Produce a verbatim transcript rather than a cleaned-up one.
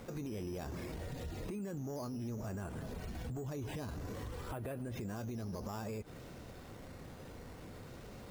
Sabi ni Elia, tingnan mo ang iyong anak, buhay siya. Agad na sinabi ng babae